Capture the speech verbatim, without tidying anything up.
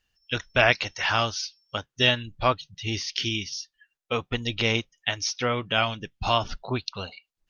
looked back at the house, but then pocketed his keys, opened the gate, and strode down the path quickly.